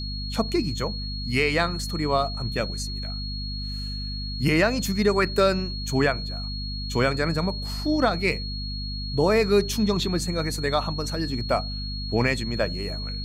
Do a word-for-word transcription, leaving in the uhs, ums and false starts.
협객이죠. 예양 스토리와 함께하고 있습니다. 예양이 죽이려고 했던 조양자. 조양자는 정말 쿨하게 너의 그 충정심을 생각해서 내가 한번 살려주겠다 보내줍니다. 예양을.